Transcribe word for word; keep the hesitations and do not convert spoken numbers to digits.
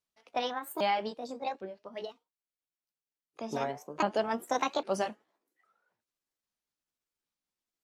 který vlastně víte, že bude úplně v pohodě. Takže no, na tohle to taky pozor.